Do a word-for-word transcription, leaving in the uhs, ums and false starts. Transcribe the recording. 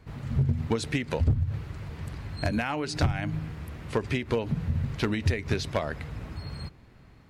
was people. And now it's time for people to retake this park.